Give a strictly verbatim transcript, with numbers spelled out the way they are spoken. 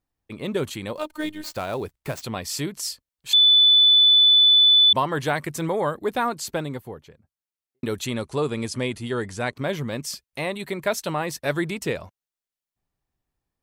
Indochino, upgrade your style with customized suits, bomber jackets, and more without spending a fortune. Indochino clothing is made to your exact measurements, and you can customize every detail.